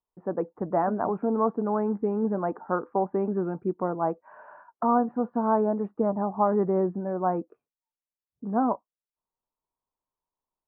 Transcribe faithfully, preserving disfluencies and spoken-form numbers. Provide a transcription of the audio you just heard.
said like to them that was one of the most annoying things and like hurtful things is when people are like, oh, I'm so sorry, I understand how hard it is, and they're like, no.